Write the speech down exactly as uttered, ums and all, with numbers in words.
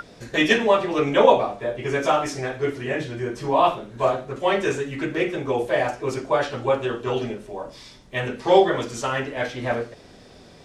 They didn't want people to know about that because that's obviously not good for the engine to do it too often. But the point is that you could make them go fast. It was a question of what they were building it for. And the program was designed to actually have it